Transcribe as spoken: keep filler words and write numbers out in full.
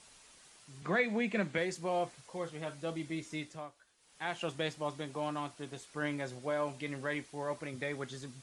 Great weekend of baseball. Of course, we have W B C talk. Astros baseball has been going on through the spring as well, getting ready for opening day, which is